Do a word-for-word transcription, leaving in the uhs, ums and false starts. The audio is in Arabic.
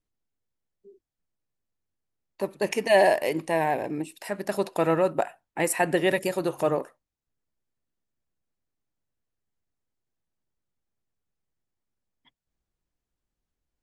طب ده كده انت مش بتحب تاخد قرارات بقى، عايز حد غيرك ياخد القرار.